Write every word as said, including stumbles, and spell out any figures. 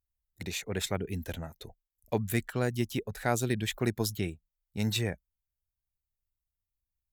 když odešla do internátu. Obvykle děti odcházely do školy později, jenže